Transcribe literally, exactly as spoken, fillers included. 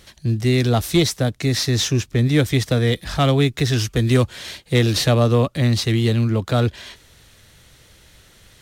de la fiesta que se suspendió, fiesta de Halloween que se suspendió el sábado en Sevilla en un local